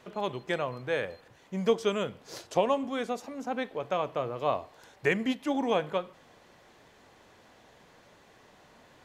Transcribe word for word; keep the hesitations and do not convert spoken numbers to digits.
파가 높게 나오는데 인덕션은 전원부에서 삼, 사백 왔다 갔다 하다가 냄비 쪽으로 가니까